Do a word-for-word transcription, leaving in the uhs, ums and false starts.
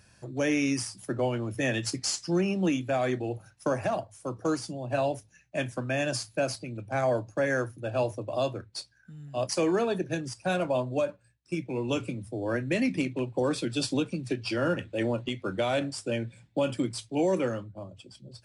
ways for going within. It's extremely valuable for health, for personal health, and for manifesting the power of prayer for the health of others. Mm. Uh, so it really depends kind of on what people are looking for. And many people, of course, are just looking to journey. They want deeper guidance. They want to explore their own consciousness.